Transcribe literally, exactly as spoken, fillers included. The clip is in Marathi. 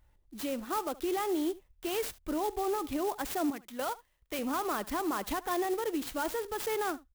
जेव्हा वकिलांनी केस प्रो बोनो घेऊ असं म्हटलं तेव्हा माझा माझ्या कानांवर विश्वासच बसेना.